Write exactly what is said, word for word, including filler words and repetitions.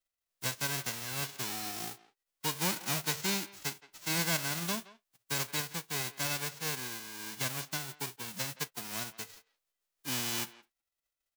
ya estar enseñando su fútbol, aunque sí sigue ganando, pero pienso que cada vez el, ya no es tan contundente como antes. Y